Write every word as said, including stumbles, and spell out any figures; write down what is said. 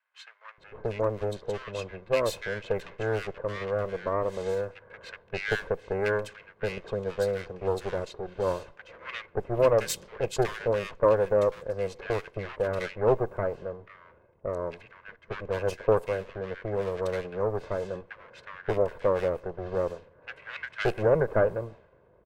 Between one's intake and one's exhaust, the intake steers it comes around the bottom of there, it picks up the air in between the vanes and blows it out to exhaust. But you want to, at this point, start it up and then torque these down. If you over-tighten them, um, if you don't have a torque wrencher in the field or whatever, you over-tighten them, it won't start up, it'll be rubbing. If you under-tighten them,